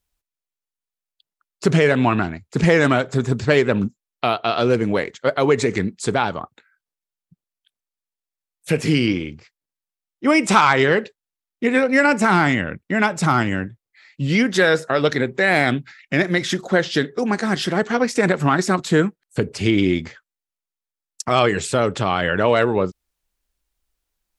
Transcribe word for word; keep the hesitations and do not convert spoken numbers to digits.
to pay them more money, to pay them a, to, to pay them a, a living wage, a, a wage they can survive on. Fatigue. You ain't tired. You're, you're not tired. You're not tired. You just are looking at them, and it makes you question, oh my God, should I probably stand up for myself too? Fatigue. Oh, you're so tired. Oh, everyone's